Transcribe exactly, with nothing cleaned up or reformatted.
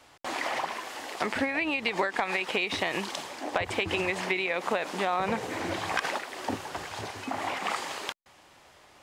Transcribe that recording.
I'm proving you did work on vacation by taking this video clip, John.